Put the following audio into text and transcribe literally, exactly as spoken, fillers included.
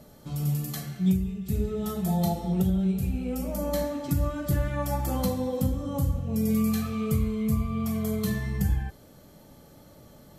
nhưng chưa một lời yêu, chưa trao câu ước nguyện.